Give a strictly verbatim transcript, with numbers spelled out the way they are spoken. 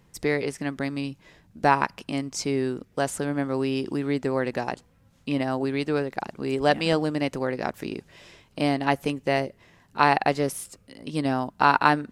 Spirit is going to bring me back into, Leslie, remember, we, we read the Word of God. You know, we read the Word of God. We let yeah. me illuminate the Word of God for you. And I think that I, I just, you know, I, I'm